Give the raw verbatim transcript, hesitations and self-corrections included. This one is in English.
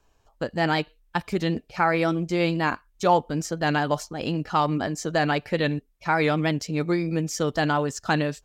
But then I, I couldn't carry on doing that job. And so then I lost my income. And so then I couldn't carry on renting a room. And so then I was kind of